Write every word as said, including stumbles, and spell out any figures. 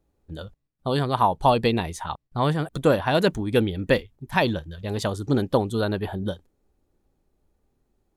了。然后我就想说好泡一杯奶茶，然后我想不对，还要再补一个棉被，太冷了，两个小时不能动，坐在那边很冷。